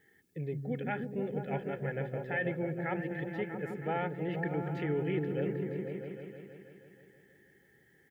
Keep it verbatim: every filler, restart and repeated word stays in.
In den Gutachten und auch nach meiner Verteidigung kam die Kritik, es war nicht genug Theorie drin.